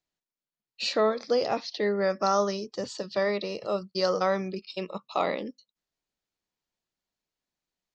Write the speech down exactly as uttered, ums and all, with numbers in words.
Shortly after Reveille, the severity of the alarm became apparent.